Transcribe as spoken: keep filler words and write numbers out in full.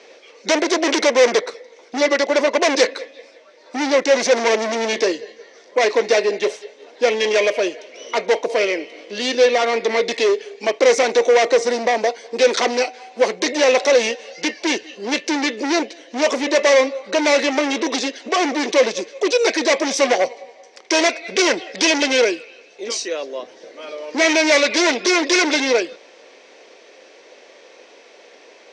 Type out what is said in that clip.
dem ba ca buntu kër borom dëkk ñu ba ko defal ko ba mu njëkk ñu ñëw teeru seen morom yi ñu ngi nii tey waaye kon jaageen jëf yal leen yàlla fay ak bokk fay leen lii lay laa noon dama dikkee ma présenté ko waa kër Serigne Bamba ngeen xam ne wax dëgg yàlla xale yi depuis ñetti nit ñeent ñoo ko fi départoon gannaaw gi mag ñi dugg ci ba am biñ toll ci ku ci nekk jàppale sa loxo te nag gëlëm gëlëm la ñuy rey incha allah ñaan leen yàlla gëlëm gëlëm gëlëm la ñuy rey